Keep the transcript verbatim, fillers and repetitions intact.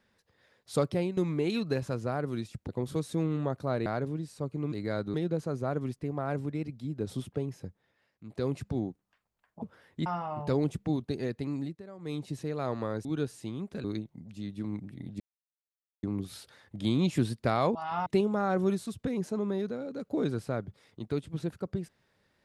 Só que aí no meio dessas árvores, tipo, é como se fosse uma clareira de árvores, só que no meio, no meio dessas árvores tem uma árvore erguida, suspensa. Então, tipo, e- Ah, então, tipo, tem, é, tem literalmente, sei lá, uma estrutura assim, tá, de, de, um- de- de uns guinchos e tal. uau, Tem uma árvore suspensa no meio da, da coisa, sabe? Então, tipo, você fica pensando.